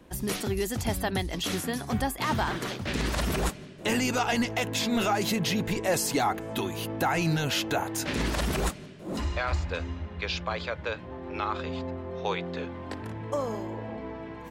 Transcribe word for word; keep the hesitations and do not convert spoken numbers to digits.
das mysteriöse Testament entschlüsseln und das Erbe antreten. Erlebe eine actionreiche G P S-Jagd durch deine Stadt. Erste gespeicherte Nachricht heute. Oh.